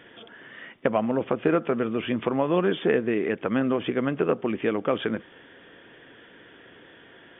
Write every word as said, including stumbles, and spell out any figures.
E vámoslo facer a través dos informadores e, de, e tamén, lóxicamente, da Policía Local. Se